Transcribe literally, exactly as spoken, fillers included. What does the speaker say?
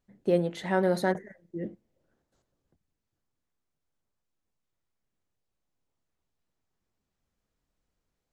点你吃，还有那个酸菜鱼。